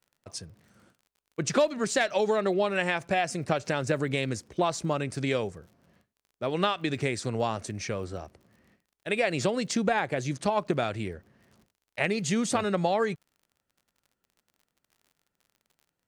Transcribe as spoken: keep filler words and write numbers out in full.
Watson. But Jacoby Brissett over under one and a half passing touchdowns every game is plus money to the over. That will not be the case when Watson shows up. And again, he's only two back, as you've talked about here. Any juice on an Amari